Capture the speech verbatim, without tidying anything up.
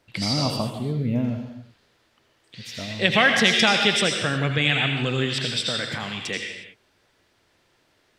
Nah, fuck you, yeah. If our TikTok gets like permaban, I'm literally just gonna start a county tick.